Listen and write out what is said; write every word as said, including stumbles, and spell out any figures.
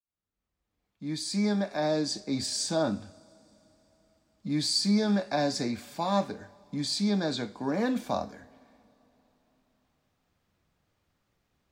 You see him as a son. You see him as a father. You see him as a grandfather.